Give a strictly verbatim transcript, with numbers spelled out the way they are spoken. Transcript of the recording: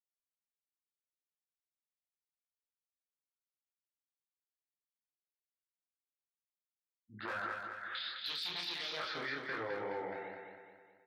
Ya, yo sí me he llegado a subir, pero